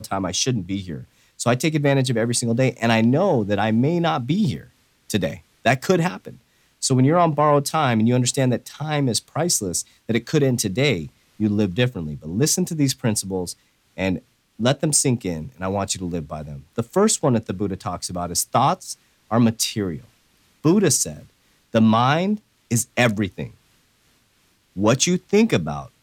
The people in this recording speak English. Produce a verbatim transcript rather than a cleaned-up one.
time I shouldn't be here. So I take advantage of every single day. And I know that I may not be here today. That could happen. So when you're on borrowed time and you understand that time is priceless, that it could end today, you live differently. But listen to these principles and let them sink in. And I want you to live by them. The first one that the Buddha talks about is thoughts are material. Buddha said, the mind is everything. What you think about